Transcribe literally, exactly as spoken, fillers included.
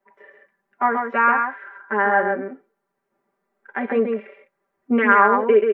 our staff. Um, I think now it